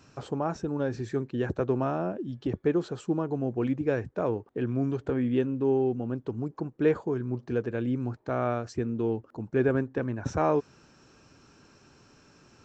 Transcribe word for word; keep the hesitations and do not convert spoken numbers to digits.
paso más en una decisión que ya está tomada y que espero se asuma como política de Estado. El mundo está viviendo momentos muy complejos, el multilateralismo está siendo completamente amenazado.